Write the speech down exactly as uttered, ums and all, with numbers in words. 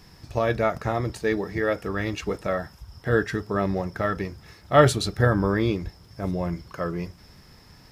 Applied dot com, and today we're here at the range with our Paratrooper M one carbine. Ours was a Paramarine M one carbine.